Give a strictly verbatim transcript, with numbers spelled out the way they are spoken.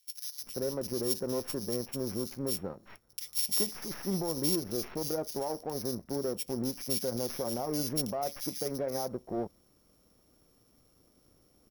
extrema-direita no Ocidente nos últimos anos. O que isso simboliza sobre a atual conjuntura política internacional e os embates que têm ganhado corpo?